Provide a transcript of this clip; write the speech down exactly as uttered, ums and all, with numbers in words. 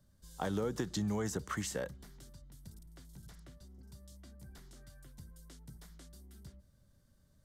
I load the denoiser preset.